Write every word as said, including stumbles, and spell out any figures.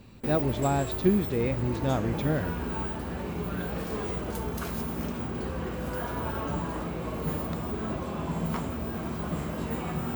That was last Tuesday, and he's not returned.